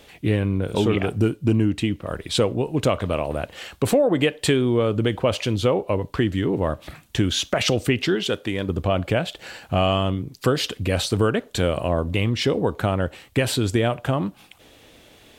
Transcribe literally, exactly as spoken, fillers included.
in oh, sort yeah. of the, the, the new Tea Party. So we'll, we'll talk about all that. Before we get to uh, the big questions, though, a preview of our two special features at the end of the podcast. Um, first, Guess the Verdict, uh, our game show where Connor guesses the outcome